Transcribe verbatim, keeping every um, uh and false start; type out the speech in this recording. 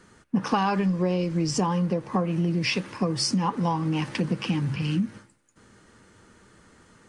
McLeod and Ray resigned their party leadership posts not long after the campaign.